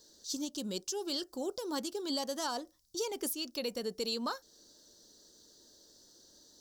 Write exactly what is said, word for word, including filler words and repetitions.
இன்னைக்கு மெட்ரோவில் கூட்டம் அதிகம் இல்லாததால் எனக்கு சீட் கிடைத்தது தெரியுமா?